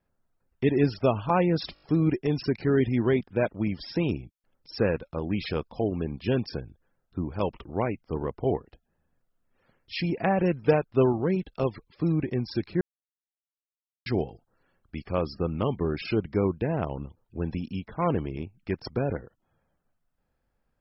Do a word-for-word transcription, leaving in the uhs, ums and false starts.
It is the highest food insecurity rate that we've seen, said Alicia Coleman Jensen, who helped write the report. She added that the rate of food insecurity is unusual because the numbers should go down when the economy gets better.